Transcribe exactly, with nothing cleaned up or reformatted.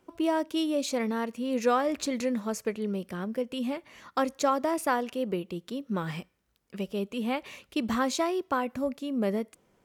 Ethiopia की ये शरणार्थी रॉयल चिल्ड्रन हॉस्पिटल में काम करती हैं और चौदह साल के बेटे की माँ है। वे कहती है कि भाषाई पाठों की मदद